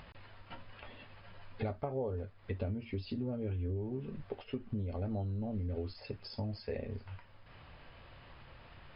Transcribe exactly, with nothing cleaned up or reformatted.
La parole est à Monsieur Sylvain Berrios, pour soutenir l'amendement numéro sept cent seize.